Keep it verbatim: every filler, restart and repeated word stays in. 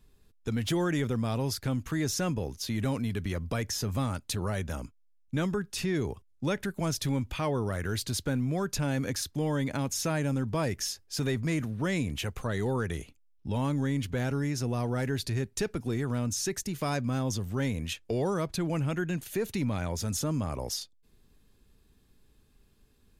The majority of their models come pre-assembled, so you don't need to be a bike savant to ride them. Number two, Lectric wants to empower riders to spend more time exploring outside on their bikes, so they've made range a priority. Long-range batteries allow riders to hit typically around sixty-five miles of range, or up to one hundred fifty miles on some models.